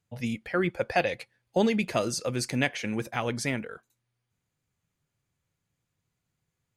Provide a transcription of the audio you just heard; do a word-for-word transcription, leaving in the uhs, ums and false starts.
the peripatetic only because of his connection with Alexander.